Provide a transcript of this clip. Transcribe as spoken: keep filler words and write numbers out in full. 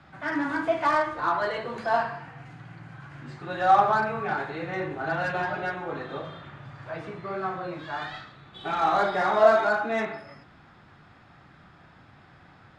नमस्ते सर। अस्सलाम वालेकुम सर। इसको तो जवाब मांगी हूँ यहाँ दे दे मना ना बोले तो ऐसी बोलना बोली सर। हाँ और क्या हो रहा क्लास में?